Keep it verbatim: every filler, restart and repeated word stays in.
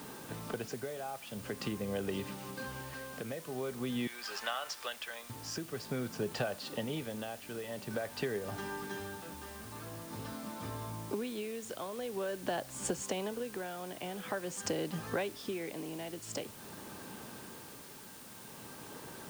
but it's a great option for teething relief. The maple wood we use is non-splintering, super smooth to the touch, and even naturally antibacterial. We use only wood that's sustainably grown and harvested right here in the United States.